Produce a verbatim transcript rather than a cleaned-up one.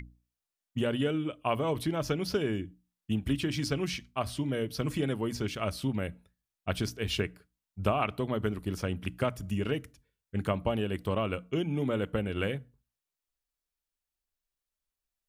Iar el avea opțiunea să nu se implice și să nu-și asume, să nu fie nevoit să-și asume acest eșec. Dar, tocmai pentru că el s-a implicat direct în campania electorală în numele P N L,